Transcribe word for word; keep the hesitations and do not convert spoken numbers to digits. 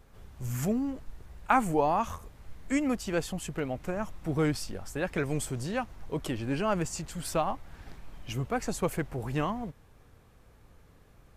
vont avoir une motivation supplémentaire pour réussir. C'est-à-dire qu'elles vont se dire « Ok, j'ai déjà investi tout ça, je ne veux pas que ça soit fait pour rien.